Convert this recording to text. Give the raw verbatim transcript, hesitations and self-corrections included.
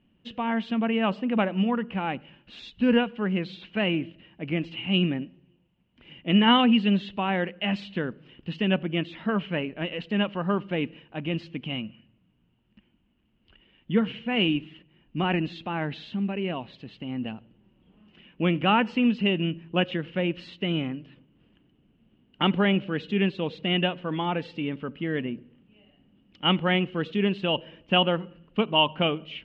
inspire somebody else. Think about it. Mordecai stood up for his faith against Haman. And now he's inspired Esther to stand up against her faith, uh, stand up for her faith against the king. Your faith might inspire somebody else to stand up. When God seems hidden, let your faith stand. I'm praying for students who will stand up for modesty and for purity. I'm praying for students who will tell their football coach